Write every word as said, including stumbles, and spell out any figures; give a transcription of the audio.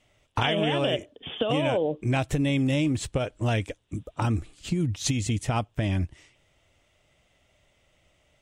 I, I really, have it. So, you know, not to name names, but like I'm a huge Z Z Top fan.